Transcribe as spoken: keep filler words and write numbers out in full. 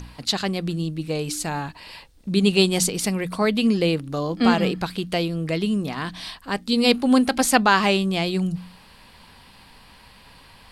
at saka niya binibigay sa binigay niya sa isang recording label para mm-hmm. ipakita yung galing niya. At yun nga, pumunta pa sa bahay niya yung